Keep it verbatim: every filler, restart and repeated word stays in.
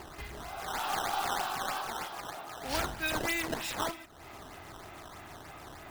وبريحة